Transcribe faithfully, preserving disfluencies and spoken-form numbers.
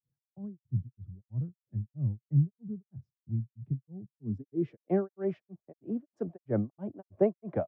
All you have to do is water and go, and they'll do the rest. Weed control, fertilization, aeration, and even some things you might not think of.